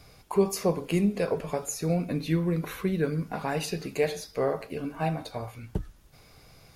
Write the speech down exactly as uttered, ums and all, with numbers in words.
Kurz vor Beginn der Operation Enduring Freedom erreichte die Gettysburg ihren Heimathafen.